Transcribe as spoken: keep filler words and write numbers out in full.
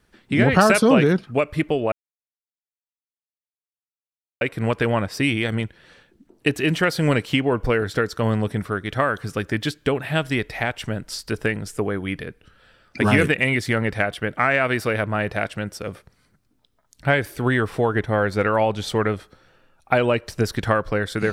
You gotta accept like did. what people like, like and what they want to see. I mean, it's interesting when a keyboard player starts going looking for a guitar because like they just don't have the attachments to things the way we did. Like right. you have the Angus Young attachment. I obviously have my attachments of. I have three or four guitars that are all just sort of. I liked this guitar player, so therefore